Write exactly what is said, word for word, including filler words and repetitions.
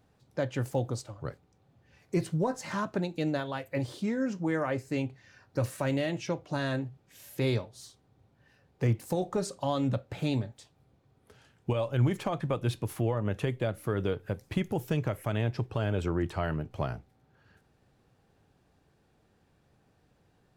that you're focused on. Right. It's what's happening in that life. And here's where I think the financial plan fails. They focus on the payment. Well, and we've talked about this before. I'm going to take that further. People think a financial plan is a retirement plan.